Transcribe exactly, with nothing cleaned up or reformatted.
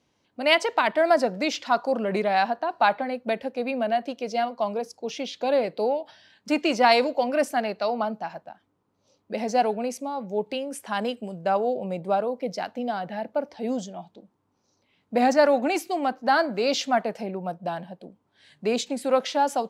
મને આજે પાટણમાં જગદીશ ઠાકોર લડી રહ્યા હતા. પાટણ એક બેઠક એવી મનાતી કે જ્યાં કોંગ્રેસ કોશિશ કરે તો જીતી જાય એવું કોંગ્રેસના નેતાઓ માનતા હતા. બે હજાર ઓગણીસમાં વોટિંગ સ્થાનિક મુદ્દાઓ ઉમેદવારો કે જાતિના આધાર પર થયું જ નહોતું. બે હજાર ઓગણીસનું મતદાન દેશ માટે થયેલું મતદાન હતું. દેશની સુરક્ષા સૌથી